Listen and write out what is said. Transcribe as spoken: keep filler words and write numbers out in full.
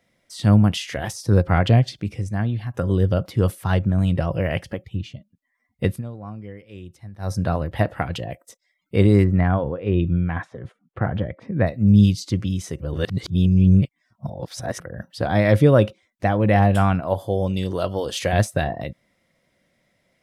so much stress to the project because now you have to live up to a five million dollars expectation. It's no longer a ten thousand dollars pet project. It is now a massive project that needs to be significant. So I, I feel like that would add on a whole new level of stress that